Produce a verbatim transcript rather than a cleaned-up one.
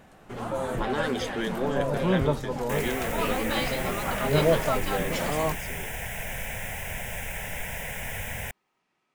Она не что иное, как граница мгновения разумения.